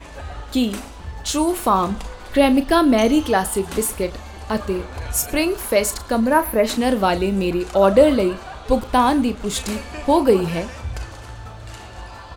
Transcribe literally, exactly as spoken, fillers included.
ਕੀ true farm ਕ੍ਰੈਮਿਕਾ Marie classic biscuit ਅਤੇ spring fest ਕਮਰਾ freshener ਵਾਲੇ ਮੇਰੇ ਆਰਡਰ ਲਈ ਭੁਗਤਾਨ ਦੀ ਪੁਸ਼ਟੀ ਹੋ ਗਈ ਹੈ?